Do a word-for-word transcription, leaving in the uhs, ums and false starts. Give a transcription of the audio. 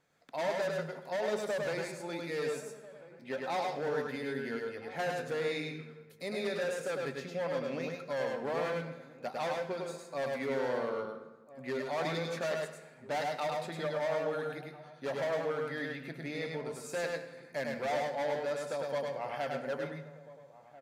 All that, all that stuff basically is your outboard gear, your, your patch bay, any of that stuff that you want to link or run the outputs of your, your audio tracks back out to your hardware, your hardware gear. You can be able to set and route all of that stuff up by having every